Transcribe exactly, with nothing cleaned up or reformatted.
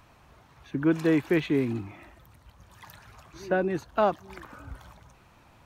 It's a good day fishing. Sun is up.